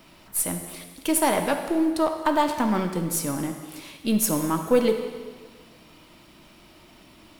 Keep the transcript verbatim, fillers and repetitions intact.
che sarebbe appunto ad alta manutenzione. Insomma, quelle